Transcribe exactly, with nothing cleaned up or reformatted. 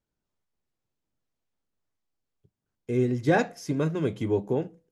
El Jack, si más no me equivoco,